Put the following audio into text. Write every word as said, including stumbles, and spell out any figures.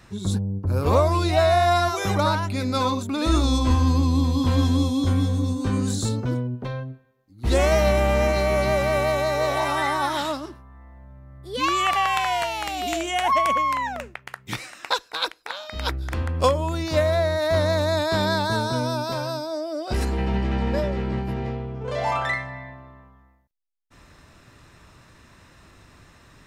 Oh yeah, we're rocking those blues. Yeah. Yay! Yay! Oh yeah.